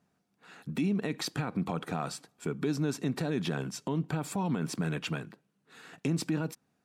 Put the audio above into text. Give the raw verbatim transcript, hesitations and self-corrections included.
dem Expertenpodcast für Business Intelligence und Performance Management. Inspiration